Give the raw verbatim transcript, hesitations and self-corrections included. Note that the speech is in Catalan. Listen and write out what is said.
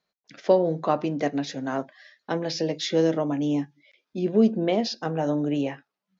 Fou un cop internacional amb la selecció de Romania i vuit més amb la d'Hongria.